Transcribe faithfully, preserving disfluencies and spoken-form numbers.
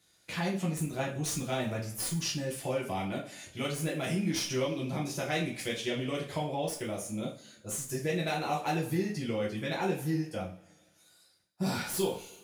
keinen von diesen drei Bussen rein, weil die zu schnell voll waren. Ne? Die Leute sind ja immer hingestürmt und haben sich da reingequetscht. Die haben die Leute kaum rausgelassen. Ne? Das ist, die werden ja dann auch alle wild, die Leute. Die werden ja alle wild dann. So,